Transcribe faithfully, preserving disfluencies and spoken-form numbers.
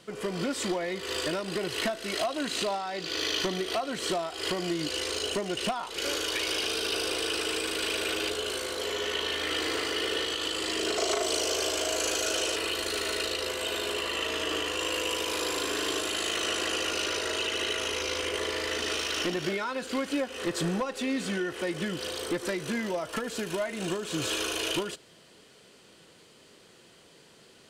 From this way, and I'm going to cut the other side from the other side from the from the top. And to be honest with you, it's much easier if they do if they do uh, cursive writing versus versus.